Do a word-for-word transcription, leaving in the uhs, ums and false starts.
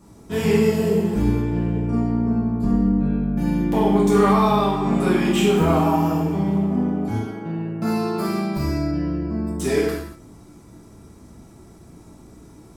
По утрам до вечерам